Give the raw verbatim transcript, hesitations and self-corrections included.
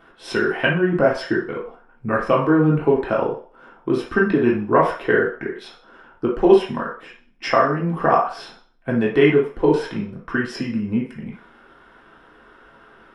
Sir Henry Baskerville, Northumberland Hotel, was printed in rough characters, the postmark Charing Cross, and the date of posting the preceding evening.